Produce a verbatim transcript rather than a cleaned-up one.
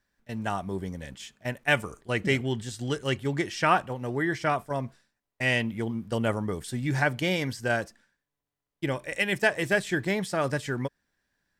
and not moving an inch, and ever. Like they will just li- like you'll get shot, don't know where you're shot from, and you'll they'll never move. So you have games that, you know, and if that if that's your game style, that's your